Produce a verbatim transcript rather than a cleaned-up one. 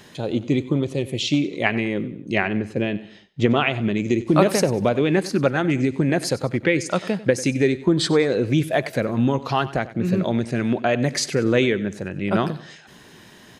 يقدر يكون مثلا في شيء يعني يعني مثلا جماعي هم يقدر يكون أوكي. نفسه باي ذا واي نفس البرنامج يقدر يكون نفسه كوبي بيست بس يقدر يكون شويه يضيف اكثر او مور كونتاكت مثلا او مثلا ان اكسترا لاير مثلا يو نو